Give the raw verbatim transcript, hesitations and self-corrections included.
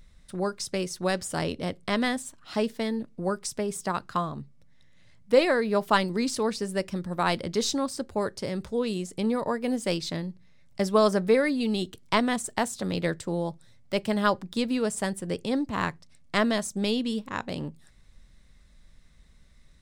Workspace website at m s dash workspace dot com. There, you'll find resources that can provide additional support to employees in your organization, as well as a very unique M S Estimator tool that can help give you a sense of the impact M S may be having